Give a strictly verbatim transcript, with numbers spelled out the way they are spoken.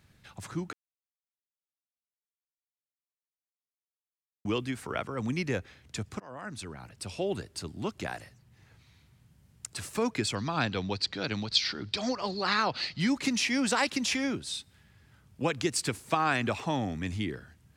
of who God will do forever. And we need to, to put our arms around it, to hold it, to look at it, to focus our mind on what's good and what's true. Don't allow, you can choose, I can choose what gets to find a home in here.